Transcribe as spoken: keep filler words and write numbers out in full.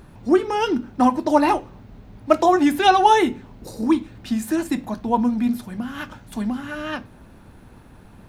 หุยมึงนอนกูโตแล้วมันโตเป็นผีเสื้อแล้วเว้ยหุยผีเสื้อสิบกว่าตัวมึงบินสวยมากสวยมาก